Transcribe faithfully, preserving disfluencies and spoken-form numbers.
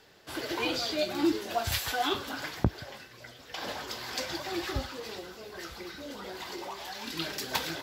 Pêcher un poisson.